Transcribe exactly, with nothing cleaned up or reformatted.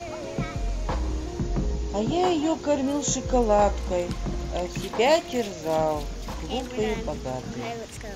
А я ее кормил шоколадкой, а себя терзал, глупый и богатый.